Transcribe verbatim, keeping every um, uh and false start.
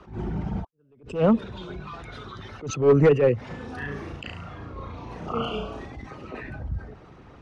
कुछ बोल दिया जाए।